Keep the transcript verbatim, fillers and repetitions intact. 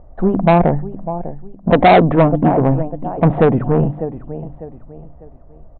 Sweet water. The guide drank easily, and so did we.